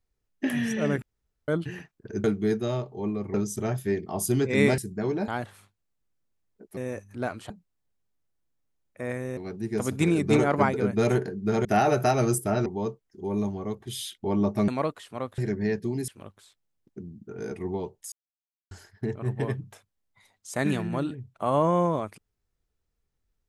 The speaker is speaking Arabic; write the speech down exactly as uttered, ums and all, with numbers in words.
اسالك سؤال. الدولة البيضاء ولا الرئيس رايح فين؟ عاصمة ايه، المجلس مش الدولة. عارف. طب آه لا مش عارف. آه. اديك طب اسهل. اديني اديني الدار اربع اجابات. الدار الدار تعالى تعالى بس تعالى. الرباط ولا مراكش ولا طنجة؟ مراكش مراكش المغرب هي تونس. مراكش. الرباط. الرباط. ثانية، امال اه